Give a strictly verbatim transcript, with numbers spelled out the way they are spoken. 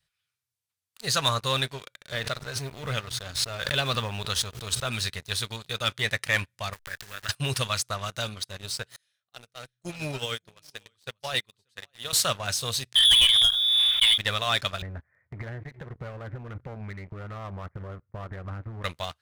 Niin samahan tuo niinku, ei tarvitse niinku urheilussa jossain elämäntavan muutosjuttuissa tämmöisikin, että jos joku jotain pientä kremppaa rupeaa tulee tai muuta vastaavaa tämmöistä, että jos se annetaan kumuloitua se, niin se vaikutuksen, niin jossain vaiheessa se on sitten pidemmällä aikavälillä. Niin kyllä se sitten rupeaa olemaan semmoinen pommi niin kuin jo naamaa, että se voi vaatia vähän suurempaa